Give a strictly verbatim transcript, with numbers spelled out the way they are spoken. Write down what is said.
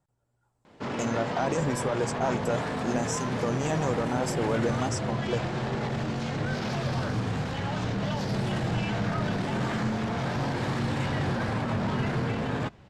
En las áreas visuales altas, la sintonía neuronal se vuelve más compleja.